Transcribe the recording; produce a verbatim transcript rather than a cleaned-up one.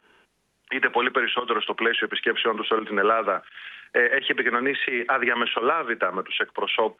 είτε πολύ περισσότερο στο πλαίσιο επισκέψεων του σε όλη την Ελλάδα, έχει επικοινωνήσει αδιαμεσολάβητα με τους εκπροσώπους